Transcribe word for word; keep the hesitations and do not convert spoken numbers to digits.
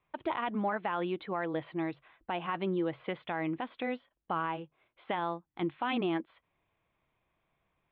to add more value to our listeners by having you assist our investors buy, sell, and finance